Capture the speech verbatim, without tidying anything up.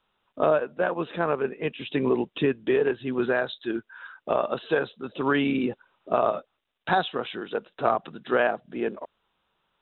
uh, that was kind of an interesting little tidbit as he was asked to uh, assess the three uh, pass rushers at the top of the draft, being